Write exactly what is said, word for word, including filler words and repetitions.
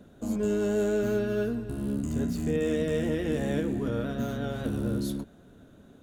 ተትፌወስኩ